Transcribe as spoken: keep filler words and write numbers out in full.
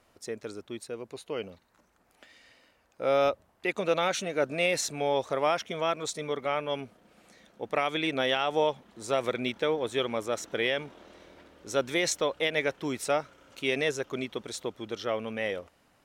Centar za tujce v Postojno. Tekom današnjega dne smo hrvaškim varnostnim organom opravili najavo za vrnitev oziroma za sprejem za dvesto enega tujca, ki je nezakonito prestopil državno mejo.